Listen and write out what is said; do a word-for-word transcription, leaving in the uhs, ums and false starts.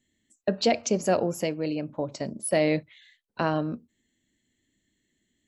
Objectives are also really important. So um,